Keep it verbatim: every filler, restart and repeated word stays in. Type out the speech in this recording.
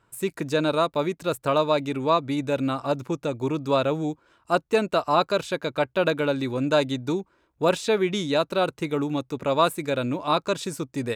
ಸಿಖ್ ಜನರ ಪವಿತ್ರ ಸ್ಥಳವಾಗಿರುವ ಬೀದರ್ನ ಅದ್ಭುತ ಗುರುದ್ವಾರವು ಅತ್ಯಂತ ಆಕರ್ಷಕ ಕಟ್ಟಡಗಳಲ್ಲಿ ಒಂದಾಗಿದ್ದು, ವರ್ಷವಿಡೀ ಯಾತ್ರಾರ್ಥಿಗಳು ಮತ್ತು ಪ್ರವಾಸಿಗರನ್ನು ಆಕರ್ಷಿಸುತ್ತಿದೆ.